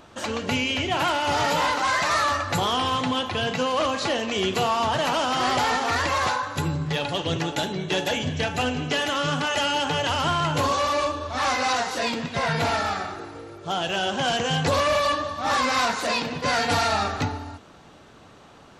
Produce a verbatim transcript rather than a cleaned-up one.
సుధీరా మామక దోష నివారా పుణ్యభవను దంజ దైత్య భంజనా హర హర హర శంకర హర హర హర శంకర